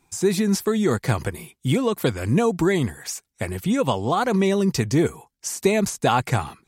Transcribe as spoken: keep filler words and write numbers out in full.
Decisions for your company. You look for the no-brainers. And if you have a lot of mailing to do, Stamps dot com